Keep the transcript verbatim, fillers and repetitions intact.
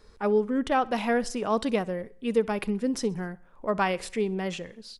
I will root out the heresy altogether, either by convincing her or by extreme measures.